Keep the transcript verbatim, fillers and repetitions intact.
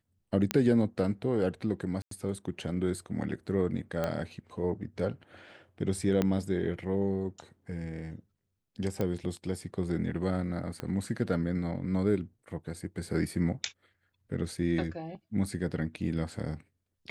Ahorita ya no tanto, ahorita lo que más he estado escuchando es como electrónica, hip hop y tal, pero sí era más de rock, eh, ya sabes, los clásicos de Nirvana, o sea, música también, no, no del rock así pesadísimo, pero sí Ok. música tranquila, o sea,